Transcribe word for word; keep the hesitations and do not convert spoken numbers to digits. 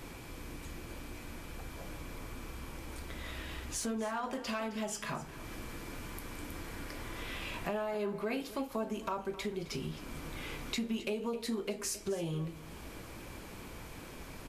So now the time has come, and I am grateful for the opportunity to be able to explain